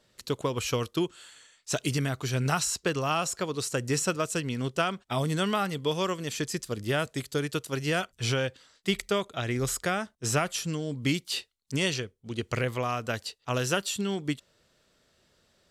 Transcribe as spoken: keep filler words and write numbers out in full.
TikToku alebo shortu, sa ideme akože naspäť láskavo dostať desať dvadsať minútam a oni normálne bohorovne všetci tvrdia, tí, ktorí to tvrdia, že TikTok a Reelska začnú byť, nie že bude prevládať, ale začnú byť